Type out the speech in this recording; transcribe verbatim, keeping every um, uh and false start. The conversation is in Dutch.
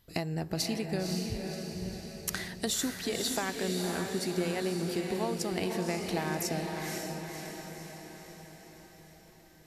en uh, basilicum. Een soepje is vaak een, een goed idee, alleen moet je het brood dan even weglaten.